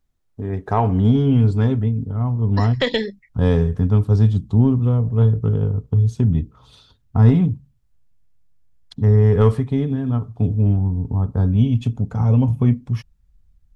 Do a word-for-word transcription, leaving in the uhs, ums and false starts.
é, calminhos, né? Bem calmos, mas é, tentando fazer de tudo para receber. Aí é, eu fiquei, né, na- com, com ali, tipo, caramba, foi puxado.